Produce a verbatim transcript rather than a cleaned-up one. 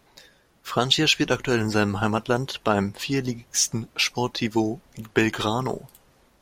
Francia spielt aktuell in seinem Heimatland beim viertligisten Sportivo Belgrano.